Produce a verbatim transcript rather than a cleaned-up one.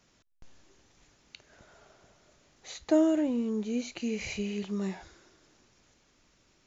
старые индийские фильмы